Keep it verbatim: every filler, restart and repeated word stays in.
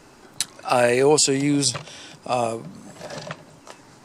I also use uh,